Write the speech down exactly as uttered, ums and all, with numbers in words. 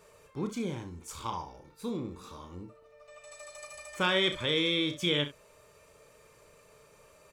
不见草纵横，栽培兼